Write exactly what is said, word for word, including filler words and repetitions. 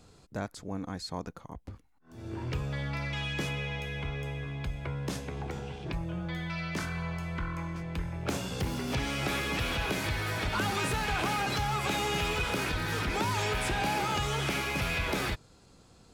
That's When I Saw the Cop.